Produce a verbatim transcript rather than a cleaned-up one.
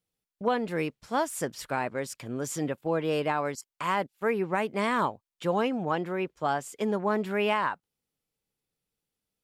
Wondery Plus subscribers can listen to forty-eight hours ad-free right now. Join Wondery Plus in the Wondery app.